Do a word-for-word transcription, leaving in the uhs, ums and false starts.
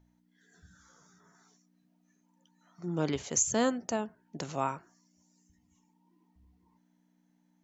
малефисента два.